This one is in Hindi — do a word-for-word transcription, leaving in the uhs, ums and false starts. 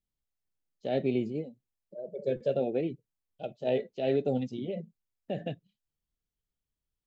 चाय पी लीजिए, चाय पर चर्चा तो हो गई। अब चाय चाय भी तो होनी चाहिए।